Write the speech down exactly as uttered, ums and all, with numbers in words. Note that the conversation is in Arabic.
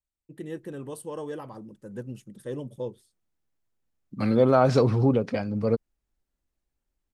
ممكن يركن الباص ورا ويلعب على المرتدات، مش متخيلهم خالص. ما انا ده اللي عايز اقوله لك يعني.